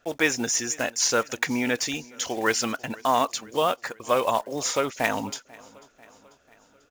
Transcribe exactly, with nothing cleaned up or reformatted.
All businesses that serve the community, tourism and art work, though, are also found.